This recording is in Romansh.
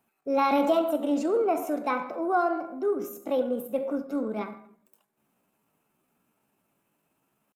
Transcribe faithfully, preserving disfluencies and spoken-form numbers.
La regenza grischuna ha surdat uonn dus premis da cultura.